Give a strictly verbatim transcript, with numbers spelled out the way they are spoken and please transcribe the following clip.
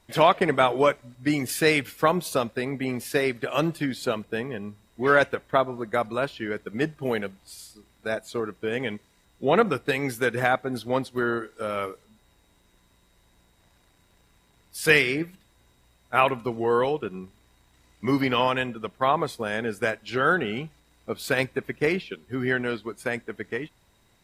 talking about what being saved from something, being saved unto something, and we're at the, probably, God bless you, at the midpoint of that sort of thing. And one of the things that happens once we're uh, saved out of the world and moving on into the promised land is that journey of sanctification. Who here knows what sanctification is?